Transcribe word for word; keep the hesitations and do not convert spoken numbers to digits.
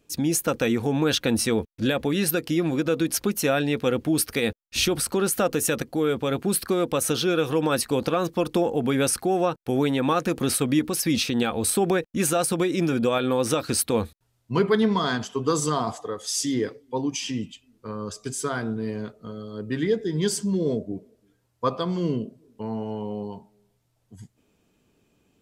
міста та його мешканців. Для поїздок їм видадуть спеціальні перепустки. Щоб скористатися такою перепусткою, пасажири громадського транспорту обов'язково повинні мати при собі посвідчення особи і засоби індивідуального захисту. Ми розуміємо, що до завтра всі отримати спеціальні білети не зможуть, тому